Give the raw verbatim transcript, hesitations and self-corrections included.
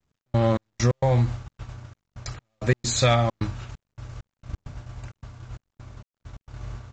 uh, draw this um,